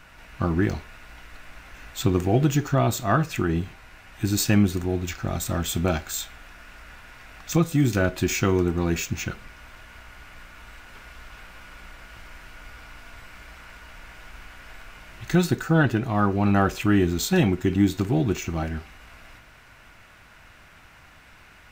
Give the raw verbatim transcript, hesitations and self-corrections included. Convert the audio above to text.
are real. So the voltage across R three is the same as the voltage across R sub x. So let's use that to show the relationship. Because the current in R one and R three is the same, we could use the voltage divider.